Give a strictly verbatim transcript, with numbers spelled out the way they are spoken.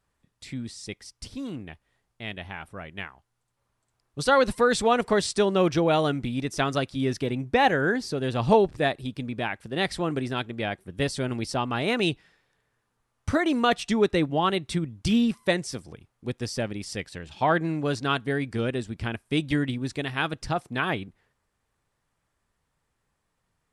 two sixteen and a half right now. We'll start with the first one. Of course, still no Joel Embiid. It sounds like he is getting better, so there's a hope that he can be back for the next one, but he's not going to be back for this one. And we saw Miami pretty much do what they wanted to defensively with the seventy-sixers. Harden was not very good, as we kind of figured he was going to have a tough night.